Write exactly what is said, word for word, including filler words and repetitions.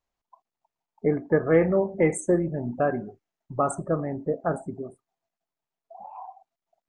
El terreno es sedimentario, básicamente arcilloso.